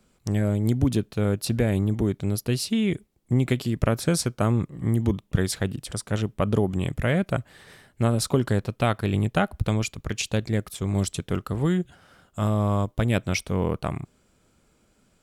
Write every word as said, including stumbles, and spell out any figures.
не будет тебя и не будет Анастасии, никакие процессы там не будут происходить. Расскажи подробнее про это, насколько это так или не так, потому что прочитать лекцию можете только вы. Понятно, что там